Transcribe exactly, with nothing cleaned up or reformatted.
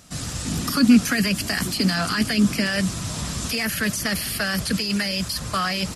couldn't predict that, you know. I think uh, the efforts have uh, to be made by